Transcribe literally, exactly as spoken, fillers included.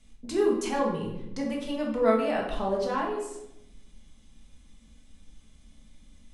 Do tell me, did the king of Barodia apologize?